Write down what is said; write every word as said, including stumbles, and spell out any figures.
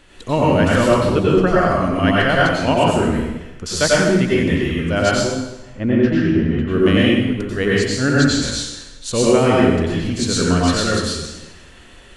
Oh, I felt a little proud when my captain offered me the second dignity of vessel, and entreated me to remain with the greatest earnestness, so valuable did he consider my services.